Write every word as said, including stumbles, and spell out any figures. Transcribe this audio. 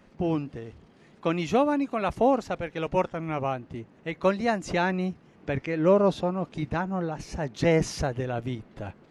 punte, con i giovani con la forza perché lo portano avanti e con gli anziani perché loro sono chi danno la saggezza della vita.